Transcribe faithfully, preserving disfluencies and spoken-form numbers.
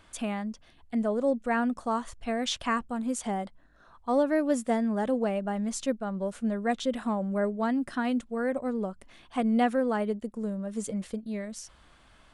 tanned, and the little brown cloth parish cap on his head, Oliver was then led away by Mister Bumble from the wretched home where one kind word or look had never lighted the gloom of his infant years.